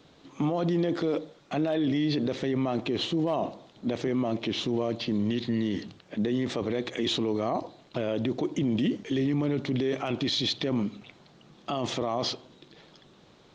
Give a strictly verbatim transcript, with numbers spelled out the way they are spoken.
moo di ne que analyse dafay manquer souvent dafay manquer souvent ci nit ñi dañuy fab rek ay slogan di ko indi li ñu mën a tuddee anti système en France